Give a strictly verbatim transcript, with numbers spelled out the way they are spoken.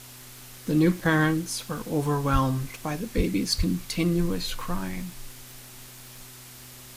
The new parents were overwhelmed by the baby's continuous crying.